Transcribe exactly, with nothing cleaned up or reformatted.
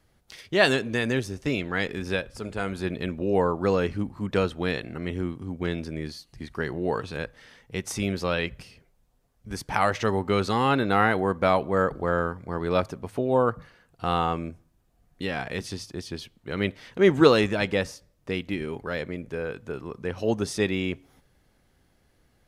Yeah, and then there's the theme, right? Is that sometimes in, in war, really, who who does win? I mean, who who wins in these these great wars? It it seems like this power struggle goes on, and all right, we're about where where where we left it before. Um, yeah, it's just it's just. I mean, I mean, really, I guess they do, right? I mean, the the they hold the city.